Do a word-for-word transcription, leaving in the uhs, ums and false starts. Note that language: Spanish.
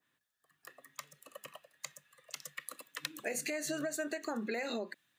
Es que eso es bastante complejo.